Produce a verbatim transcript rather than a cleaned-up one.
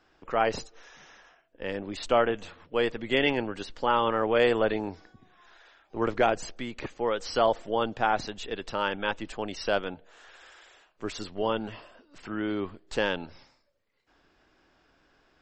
Christ. And we started way at the beginning, and we're just plowing our way, letting the Word of God speak for itself one passage at a time. Matthew twenty-seven, verses one through ten.